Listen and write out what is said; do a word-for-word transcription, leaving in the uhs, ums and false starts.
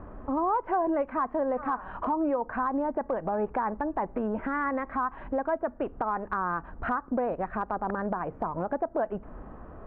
อ๋อเชิญเลยค่ะเชิญเลยค่ะห้องโยคะเนี่ยจะเปิดบริการตั้งแต่ตีห้านะคะแล้วก็จะปิดตอนอ่าพักเบรกอะค่ะตอนประมาณบ่ายสองแล้วก็จะเปิดอีก